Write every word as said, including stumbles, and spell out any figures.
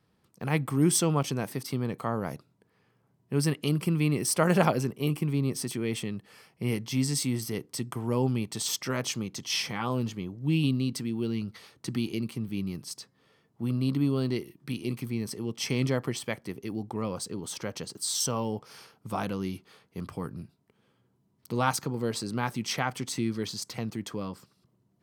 And I grew so much in that fifteen-minute car ride. It was an inconvenient, it started out as an inconvenient situation, and yet Jesus used it to grow me, to stretch me, to challenge me. We need to be willing to be inconvenienced. We need to be willing to be inconvenienced. It will change our perspective. It will grow us. It will stretch us. It's so vitally important. The last couple verses, Matthew chapter two, verses ten through twelve.